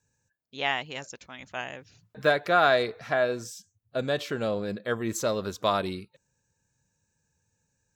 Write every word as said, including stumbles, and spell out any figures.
Yeah, he has a twenty-five. That guy has a metronome in every cell of his body.